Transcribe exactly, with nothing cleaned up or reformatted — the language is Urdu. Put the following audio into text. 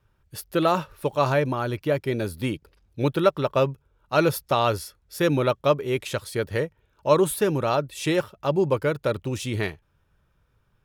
اصطلاح فقہائے مالکیہ کے نزدیک مطلق لقب الاستاذ سے ملقب ایک شخصیت ہے اور اس سے مراد شیخ ابو بکر طرطوشی ہیں۔